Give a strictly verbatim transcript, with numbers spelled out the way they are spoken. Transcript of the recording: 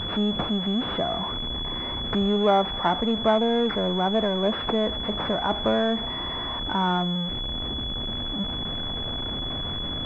T V show? Do you love Property Brothers or Love It or List It, Fixer Upper? Um,